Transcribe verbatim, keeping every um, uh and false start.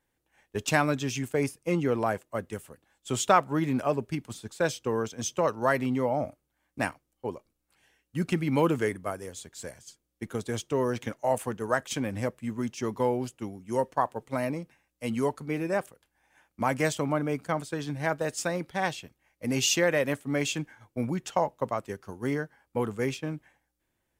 The challenges you face in your life are different. So stop reading other people's success stories and start writing your own. Now, hold up. You can be motivated by their success because their stories can offer direction and help you reach your goals through your proper planning and your committed effort. My guests on Money Making Conversation have that same passion, and they share that information when we talk about their career, motivation,